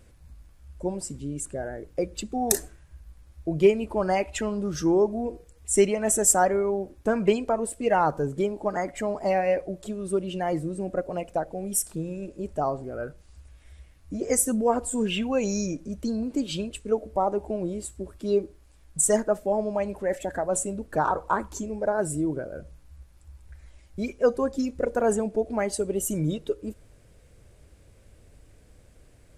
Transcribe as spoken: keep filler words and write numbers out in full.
Como se diz, cara? É tipo, o Game Connection do jogo seria necessário também para os piratas. Game Connection é, é o que os originais usam para conectar com o skin e tal, galera. E esse boato surgiu aí, e tem muita gente preocupada com isso, porque, de certa forma, o Minecraft acaba sendo caro aqui no Brasil, galera. E eu tô aqui para trazer um pouco mais sobre esse mito e